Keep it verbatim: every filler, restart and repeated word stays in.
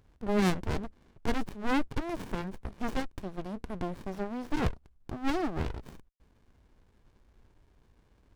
Granted, but it's work in the sense that his activity produces a result, a real one.